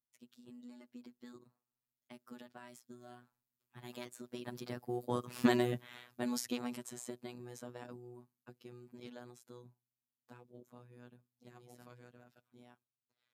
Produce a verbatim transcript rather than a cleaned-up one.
skal give en lille bitte bid af good advice videre. Man har ikke altid bedt om de der gode råd, men, øh, men måske man kan tage sætningen med sig hver uge og gemme den et eller andet sted, der har brug for at høre det. Jeg har brug for at høre det i hvert fald. Ja.